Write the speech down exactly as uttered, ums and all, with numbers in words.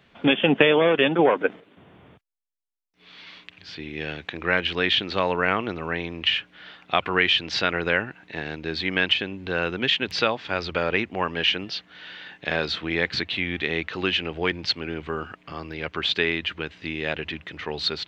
mission payload into orbit. See, uh, congratulations all around in the Range Operations Center there. And as you mentioned, uh, the mission itself has about eight more missions as we execute a collision avoidance maneuver on the upper stage with the attitude control system.